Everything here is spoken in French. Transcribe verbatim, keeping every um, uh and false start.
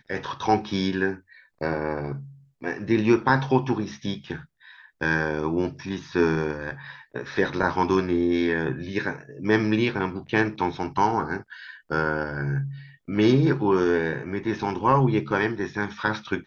être tranquille, euh, des lieux pas trop touristiques, euh, où on puisse euh, faire de la randonnée, euh, lire, même lire un bouquin de temps en temps, hein, euh, mais, euh, mais des endroits où il y a quand même des infrastructures